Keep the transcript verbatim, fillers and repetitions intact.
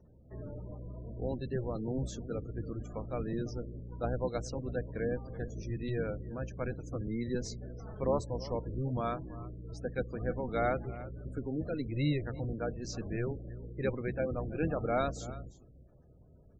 Ontem teve o anúncio pela Prefeitura de Fortaleza da revogação do decreto que atingiria mais de quarenta famílias próximo ao Shopping Rio Mar. Esse decreto foi revogado e foi com muita alegria que a comunidade recebeu. Queria aproveitar e mandar um grande abraço